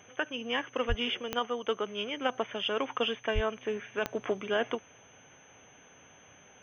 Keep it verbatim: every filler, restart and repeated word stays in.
W ostatnich dniach wprowadziliśmy nowe udogodnienie dla pasażerów korzystających z zakupu biletu.